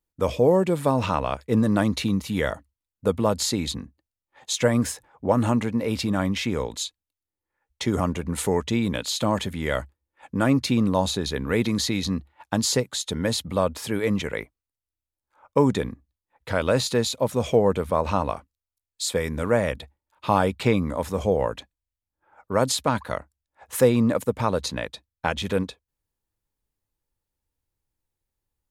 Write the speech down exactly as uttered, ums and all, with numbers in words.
The Horde of Valhalla in the nineteenth year, the Blood Season. Strength one hundred eighty-nine shields. two hundred fourteen at start of year, nineteen losses in raiding season, and six to miss blood through injury. Odin, Caelestis of the Horde of Valhalla. Svein the Red, High King of the Horde. Radspakr, Thane of the Palatinate, Adjutant.